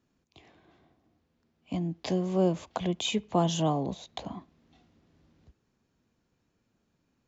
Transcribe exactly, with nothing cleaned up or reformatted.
нтв включи пожалуйста